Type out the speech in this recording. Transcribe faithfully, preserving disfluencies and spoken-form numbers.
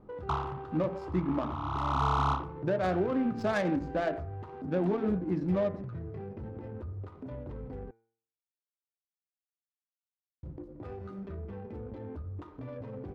not stigma. There are warning signs that the world is not